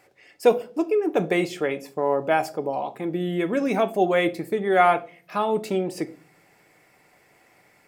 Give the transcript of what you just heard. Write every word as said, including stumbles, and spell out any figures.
So looking at the base rates for basketball can be a really helpful way to figure out how teams